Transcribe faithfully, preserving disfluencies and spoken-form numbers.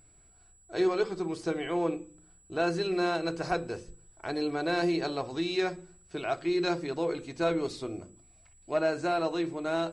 أيها الأخوة المستمعون، لا زلنا نتحدث عن المناهي اللفظية في العقيدة في ضوء الكتاب والسنة، ولا زال ضيفنا